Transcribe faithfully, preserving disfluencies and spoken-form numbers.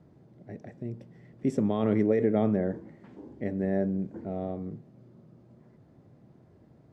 I, I think, piece of mono. He laid it on there, and then um,